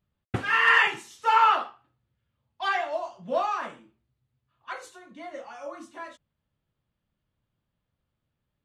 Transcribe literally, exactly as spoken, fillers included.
Hey, stop! I, uh, why? I just don't get it. I always catch